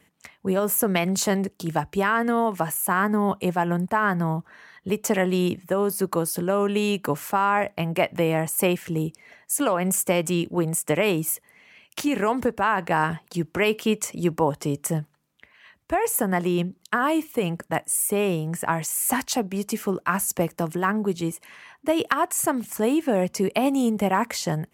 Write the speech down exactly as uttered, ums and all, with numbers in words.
We also mentioned chi va piano, va sano e va lontano. Literally, those who go slowly go far and get there safely. Slow and steady wins the race. Chi rompe paga, you break it, you bought it. Personally, I think that sayings are such a beautiful aspect of languages. They add some flavor to any interaction